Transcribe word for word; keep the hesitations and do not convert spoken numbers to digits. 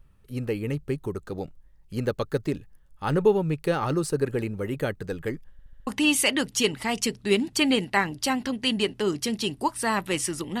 இந்த இணைப்பை கொடுக்கவும். இந்த பக்கத்தில் அனுபவமிக்க ஆலோசகர்களின் வழிகாட்டுதல்கள். Cuộc thi sẽ được triển khai trực tuyến trên nền tảng trang thông tin điện tử chương trình quốc gia về sử dụng năng